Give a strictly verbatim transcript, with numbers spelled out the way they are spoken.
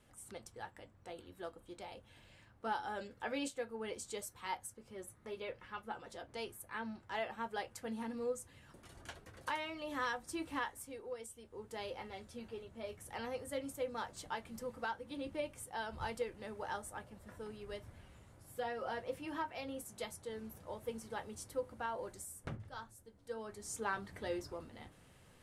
It's meant to be like a daily vlog of your day. But um, I really struggle when it's just pets because they don't have that much updates, and I don't have like twenty animals. I only have two cats who always sleep all day and then two guinea pigs, and I think there's only so much I can talk about the guinea pigs. Um, I don't know what else I can fulfill you with. So um, if you have any suggestions or things you'd like me to talk about or discuss, the door just slammed closed one minute.